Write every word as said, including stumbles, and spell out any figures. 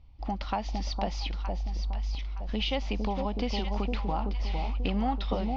contrastes spatiaux. Richesse et pauvreté se côtoient et montrent